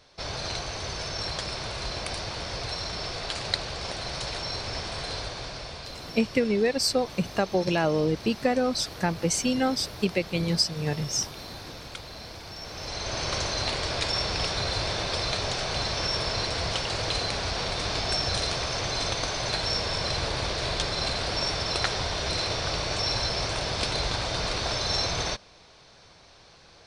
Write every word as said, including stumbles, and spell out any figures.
Este universo está poblado de pícaros, campesinos y pequeños señores.